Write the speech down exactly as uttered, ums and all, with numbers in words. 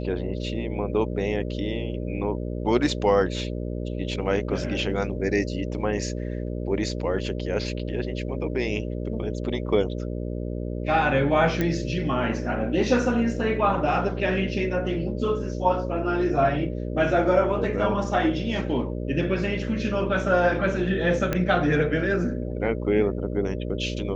que a gente mandou bem aqui no por esporte. Acho que a gente não vai conseguir chegar no veredito, mas por esporte aqui acho que a gente mandou bem, hein? Pelo menos por enquanto. Cara, eu acho isso demais, cara. Deixa essa lista aí guardada, porque a gente ainda tem muitos outros esportes para analisar, hein? Mas agora eu vou ter que dar uma saidinha, pô, e depois a gente continua com essa, com essa, essa brincadeira, beleza? Tranquilo, tranquilo, a gente continua.